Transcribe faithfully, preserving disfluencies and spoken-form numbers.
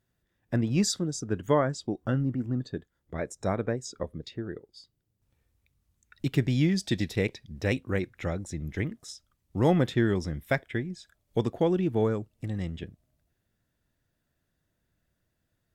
and the usefulness of the device will only be limited by its database of materials. It can be used to detect date-rape drugs in drinks, raw materials in factories, or the quality of oil in an engine.